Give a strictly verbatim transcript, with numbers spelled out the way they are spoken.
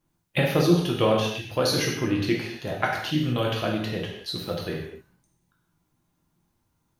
Er versuchte dort die preußische Politik der „aktiven Neutralität“ zu vertreten.